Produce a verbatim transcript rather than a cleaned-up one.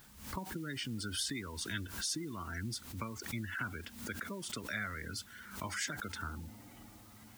Populations of seals and sea lions both inhabit the coastal areas of Shakotan.